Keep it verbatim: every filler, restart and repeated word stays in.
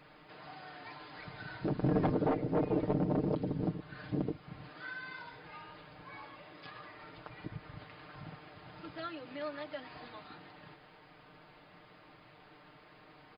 不知道有没有那个什么